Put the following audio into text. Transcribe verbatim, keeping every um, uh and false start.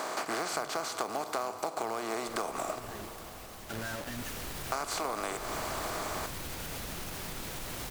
že sa často motal okolo jej domu. Záclony